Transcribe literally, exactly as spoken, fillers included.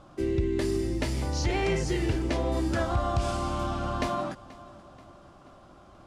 Jésus mon nom.